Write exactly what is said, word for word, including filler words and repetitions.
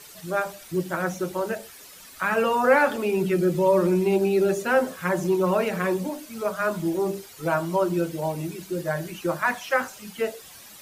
و متاسفانه علیرغم اینکه به بار نمیرسن هزینه های هنگفتی رو هم به اون رمال یا دعانویس یا درویش یا هر شخصی که